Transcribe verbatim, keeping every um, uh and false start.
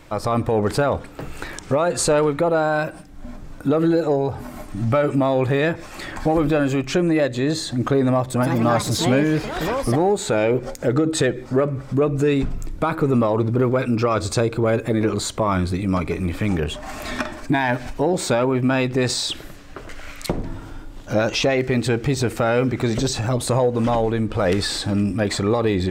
That's I'm Paul Bratell. Right, so we've got a lovely little boat mould here. What we've done is we've trimmed the edges and cleaned them off to make them nice and smooth. We've also, a good tip, rub, rub the back of the mould with a bit of wet and dry to take away any little spines that you might get in your fingers. Now, also we've made this uh, shape into a piece of foam because it just helps to hold the mould in place and makes it a lot easier.